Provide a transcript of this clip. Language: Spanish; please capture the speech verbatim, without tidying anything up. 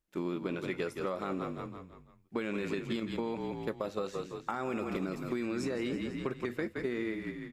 Tú, bueno, seguías trabajando. Bueno, en ese tiempo, ¿qué pasó así? Ah, bueno, que nos fuimos de ahí. ¿Por qué fue? Que